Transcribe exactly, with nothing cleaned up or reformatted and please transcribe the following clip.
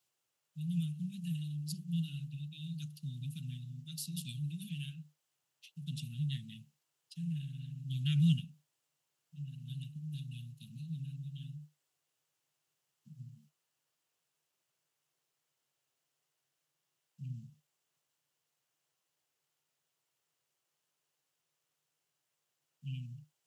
Thế nhưng mà không biết là ví dụ như là cái cái đặc thù cái phần này bác sĩ chủ yếu nữ hay là cái phần chẩn đoán hình ảnh này chắc là nhiều nam hơn ạ. Nên là nói là cũng đều đều cả nữ và nam với nhau. Ừ. Ừ. Ừ.